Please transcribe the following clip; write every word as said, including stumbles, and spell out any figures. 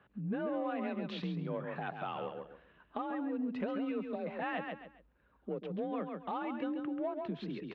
No, I haven't seen your half hour. I wouldn't tell you if I had. What's more, I don't want to see it.